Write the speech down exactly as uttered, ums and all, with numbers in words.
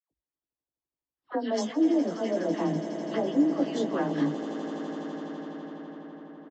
Cuando el sangre dejó de brotar, Vladimir cogió su arma.